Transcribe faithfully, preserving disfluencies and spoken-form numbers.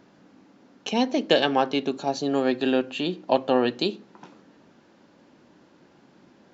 Can I take the M R T to Casino Regulatory Authority?